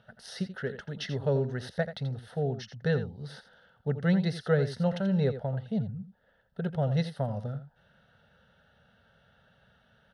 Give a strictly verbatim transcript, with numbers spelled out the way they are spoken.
secret which you hold respecting the forged bills would bring disgrace not only upon him, but upon his father,